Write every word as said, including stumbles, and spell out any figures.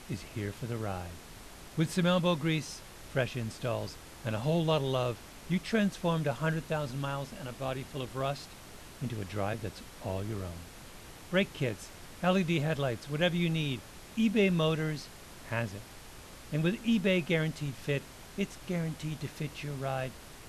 is here for the ride. With some elbow grease, fresh installs, and a whole lot of love, you transformed one hundred thousand miles and a body full of rust into a drive that's all your own. Brake kits, L E D headlights, whatever you need, eBay Motors has it. And with eBay Guaranteed Fit, it's guaranteed to fit your ride